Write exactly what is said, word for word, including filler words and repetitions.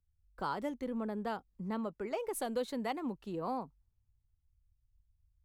காதல் திருமணம் தான், நம்ம பிள்ளைங்க சந்தோஷம் தான முக்கியம்.